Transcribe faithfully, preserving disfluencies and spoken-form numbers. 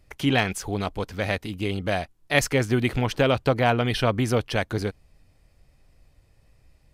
kilenc hónapot vehet igénybe. Ez kezdődik most el a tagállam és a bizottság között.